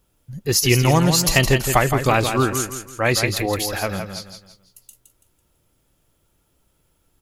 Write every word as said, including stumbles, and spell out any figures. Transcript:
is the enormous tinted fiberglass roof rising towards the heavens.